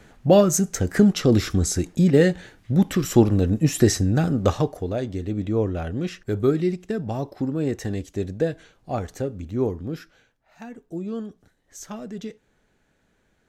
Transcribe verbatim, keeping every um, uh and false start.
Bazı takım çalışması ile bu tür sorunların üstesinden daha kolay gelebiliyorlarmış ve böylelikle bağ kurma yetenekleri de artabiliyormuş. Her oyun sadece